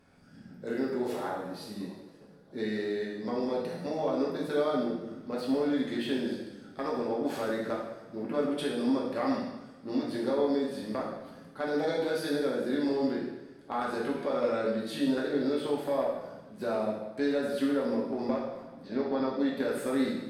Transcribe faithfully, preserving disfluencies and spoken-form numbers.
rinoto fare sì e ma uma demo hanno pensato ma small irrigations hanno con kufarika nokuti vari kucheka nomumadhamu nomudzinga wemedzimba kana ndakaita senekana dziri mombe dzatoparara michina ivo dzinosofa dzapera dzichiwira mumakomba dzinokwana kuita three